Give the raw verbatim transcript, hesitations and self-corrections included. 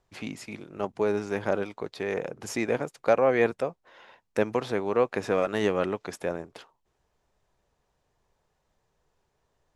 difícil, no puedes dejar el coche. Si dejas tu carro abierto, ten por seguro que se van a llevar lo que esté adentro.